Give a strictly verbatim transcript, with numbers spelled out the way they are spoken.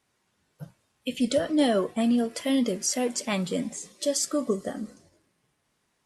If you don't know any alternative search engines, just Google them.